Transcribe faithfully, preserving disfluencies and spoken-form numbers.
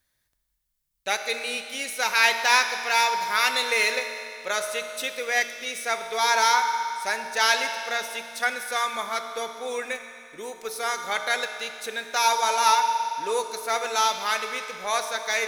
तकनीकी सहायताक प्रावधान लेल प्रशिक्षित व्यक्ति सब द्वारा संचालित प्रशिक्षणसँ महत्वपूर्ण रूपसँ घटल तीक्ष्णता वाला लोक सब लाभान्वित भऽ सकैत